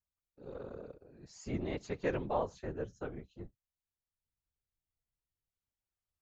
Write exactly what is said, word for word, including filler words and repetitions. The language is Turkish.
e, sineye çekerim bazı şeyleri tabii ki.